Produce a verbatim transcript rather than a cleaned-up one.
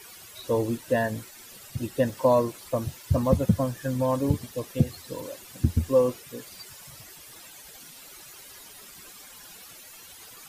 So we can we can call some some other function models. Okay, so I can close this.